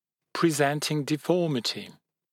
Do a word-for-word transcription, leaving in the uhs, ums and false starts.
presenting deformity.